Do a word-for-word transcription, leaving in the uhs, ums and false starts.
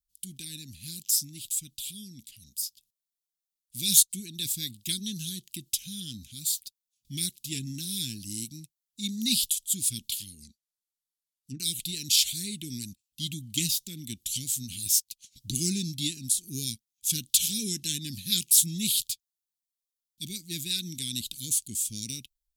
du deinem Herzen nicht vertrauen kannst. Was du in der Vergangenheit getan hast, mag dir nahelegen, ihm nicht zu vertrauen. Und auch die Entscheidungen, die du gestern getroffen hast, brüllen dir ins Ohr, vertraue deinem Herzen nicht. Aber wir werden gar nicht aufgefordert,